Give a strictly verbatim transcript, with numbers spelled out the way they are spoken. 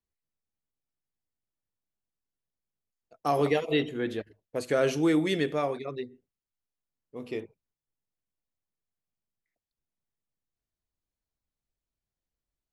À regarder, tu veux dire. Parce qu'à jouer, oui, mais pas à regarder. Ok.